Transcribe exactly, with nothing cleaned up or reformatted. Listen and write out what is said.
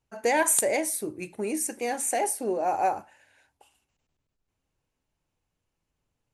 até acesso, e com isso você tem acesso a, a-